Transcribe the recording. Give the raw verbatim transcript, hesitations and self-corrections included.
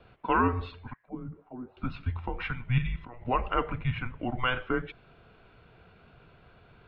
Currents required for a specific function vary from one application or manufacturer